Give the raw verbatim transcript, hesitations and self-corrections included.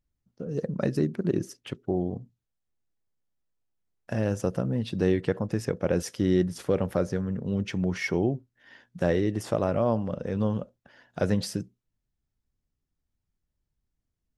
É, mas aí, beleza. Tipo, é exatamente. Daí o que aconteceu? Parece que eles foram fazer um, um último show. Daí eles falaram: Ó, ma- eu não. A gente se-